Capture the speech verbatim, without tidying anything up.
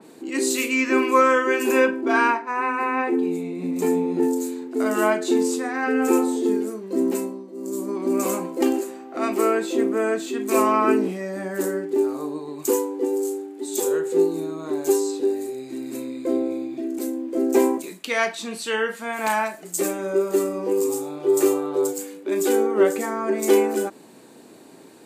You see them were in the baggage. Alright, she sounds too. A bushy, bushy blonde hair though, surfing U S A. You catch him surfing at the Ventura County.